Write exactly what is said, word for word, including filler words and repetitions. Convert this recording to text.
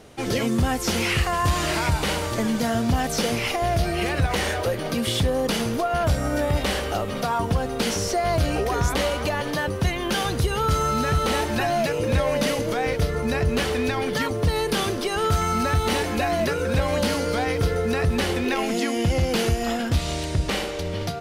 You might say hi, and I might say hey, but you shouldn't worry about what they say, cause they got nothing on you, nothing on you, babe. Nothing on you, nothing on you, nothing on you, babe. Nothing on you.